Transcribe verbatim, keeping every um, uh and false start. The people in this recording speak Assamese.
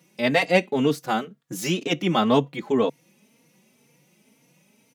এনে এক অনুষ্ঠান যি এটি মানৱ কিশোৰক